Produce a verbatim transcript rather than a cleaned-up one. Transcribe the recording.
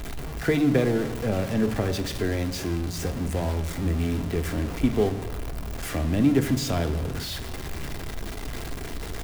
Creating better uh, enterprise experiences that involve many different people from many different silos